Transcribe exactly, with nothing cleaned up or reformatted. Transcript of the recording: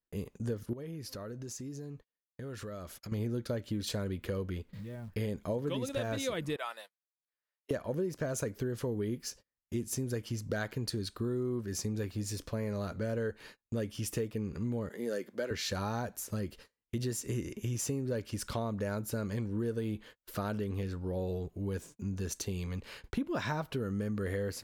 the way he started the season, it was rough. I mean, he looked like he was trying to be Kobe. Yeah. And over Go these look at past, that video I did on him. Yeah, over these past like three or four weeks, it seems like he's back into his groove. It seems like he's just playing a lot better. Like he's taking more, like better shots. Like he just, he, he seems like he's calmed down some and really finding his role with this team. And people have to remember Harrison